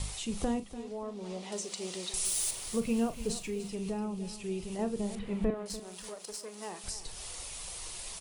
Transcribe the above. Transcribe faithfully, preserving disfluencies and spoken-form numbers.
She thanked me warmly and hesitated, looking up the street and down the street in evident embarrassment what to say next.